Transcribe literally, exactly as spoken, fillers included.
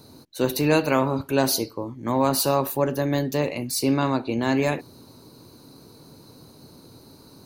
Su estilo de trabajo es clásico, no basado fuertemente en cima maquinaria.